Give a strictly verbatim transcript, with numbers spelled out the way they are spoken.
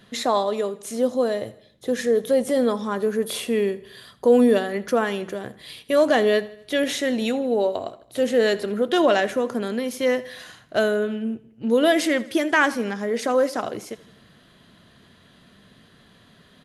少有机会，就是最近的话，就是去公园转一转，因为我感觉就是离我就是怎么说，对我来说，可能那些，嗯，无论是偏大型的还是稍微小一些。